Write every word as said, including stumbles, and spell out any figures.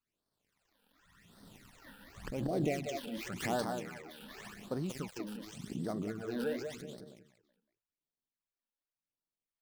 Like, my dad is retired, but he's still younger than his age.